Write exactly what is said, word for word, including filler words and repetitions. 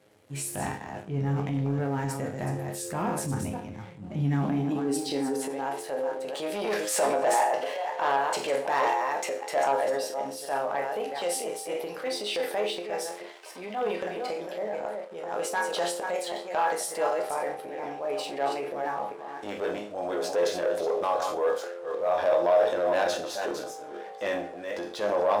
sad, you know, and you realize that that's God's money, you know, you know, and He was generous enough to, to give you some of that, uh, to give back to, to others. And so I think just it, it increases your faith because you know you're going to be taken care of. You know, it's not just the paycheck. God is still providing for you in ways you don't even know. Even when we were stationed at Fort Knox, where I had a lot of international students, and the generosity